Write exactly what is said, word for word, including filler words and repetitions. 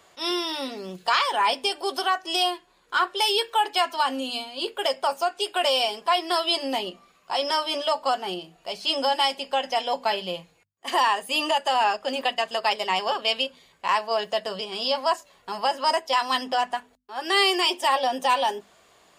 हम्म काय राहते गुजरातले आपल्या इकडच्याच वाणी इकडे तसं तिकडे काही नवीन नाही काही नवीन लोक नाही काही शिंग नाही तिकडच्या लोकायले सिंग तर कुणीकडच्याच लोकायले नाही व बेबी काय बोलतो तुम्ही ये बस बस बरं चहा मानतो आता नाही नाही चालन चालन